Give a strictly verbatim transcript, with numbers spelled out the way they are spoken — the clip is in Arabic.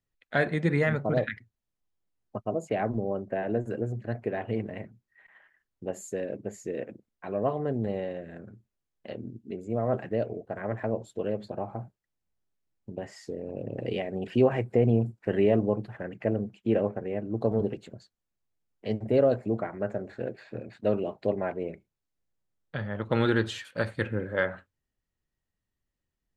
قدر يعمل كل خلاص. حاجه. فخلاص يا عم، هو انت لازم لازم تنكد علينا يعني. بس بس على الرغم ان بنزيما عمل اداء وكان عامل حاجه اسطوريه بصراحه، بس يعني في واحد تاني في الريال برضه، احنا هنتكلم كتير قوي في الريال، لوكا مودريتش مثلا. انت ايه رايك في لوكا عامه في في في دوري الابطال مع الريال؟ آه لوكا مودريتش في اخر آه